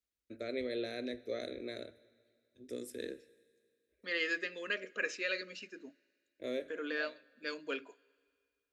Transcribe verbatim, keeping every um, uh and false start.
cantar, ni bailar, ni actuar, ni nada. Entonces... Mira, yo te tengo una que es parecida a la que me hiciste tú. A ver. Pero le da, le da un vuelco.